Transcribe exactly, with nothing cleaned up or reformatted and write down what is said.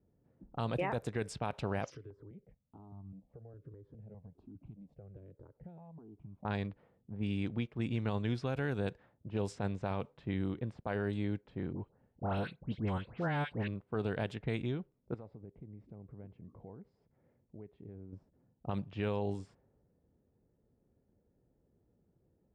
Um, I yeah. think that's a good spot to wrap for this week. Um, for more information, head over to kidney stone diet dot com, where you can find the weekly email newsletter that Jill sends out to inspire you, to uh, keep you on track and further educate you. There's also the Kidney Stone Prevention course, which is um, Jill's